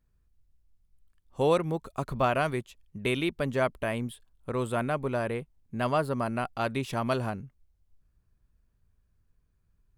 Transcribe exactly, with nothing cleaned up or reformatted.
ਹੋਰ ਮੁੱਖ ਅਖ਼ਬਾਰਾਂ ਵਿੱਚ ਡੇਲੀ ਪੰਜਾਬ ਟਾਈਮਜ਼, ਰੋਜ਼ਾਨਾ ਬੁਲਾਰੇ, ਨਵਾਂ ਜ਼ਮਾਨਾ ਆਦਿ ਸ਼ਾਮਲ ਹਨ।